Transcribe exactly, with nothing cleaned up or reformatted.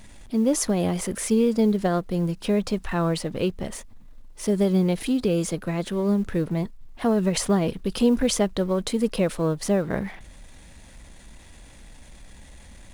In this way, I succeeded in developing the curative powers of Apis, so that in a few days a gradual improvement, however slight, became perceptible to the careful observer.